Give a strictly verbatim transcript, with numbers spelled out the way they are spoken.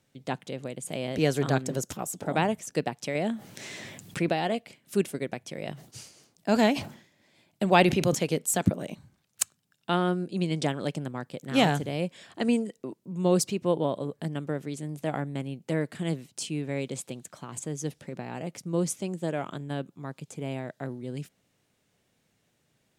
reductive way to say it. Be as reductive um, as possible. Probiotics, good bacteria. Prebiotic, food for good bacteria. Okay. And why do people take it separately? Um, you mean in general, like in the market now yeah. today? I mean, most people, well, a number of reasons. There are many, there are kind of two very distinct classes of prebiotics. Most things that are on the market today are, are really